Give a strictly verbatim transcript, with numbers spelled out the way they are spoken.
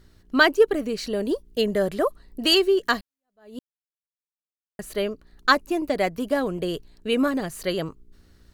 మధ్యప్రదేశ్లోని ఇండోర్లో దేవీ అహిల్యాబాయి అంతర్జాతీయ విమానాశ్రయం అత్యంత రద్దీగా ఉండే విమానాశ్రయం.